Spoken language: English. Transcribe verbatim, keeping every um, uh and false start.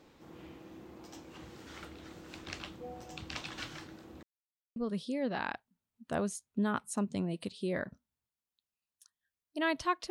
Able to hear that. That was not something they could hear. You know, I talked